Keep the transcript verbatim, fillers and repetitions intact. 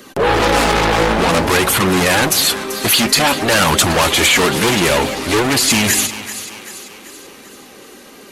Want a break from the ads? If you tap now to watch a short video, you'll receive